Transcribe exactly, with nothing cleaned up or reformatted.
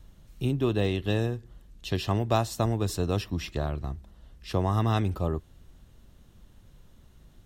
این دو دقیقه چشامو بستم و به صداش گوش کردم. شما هم همین کار رو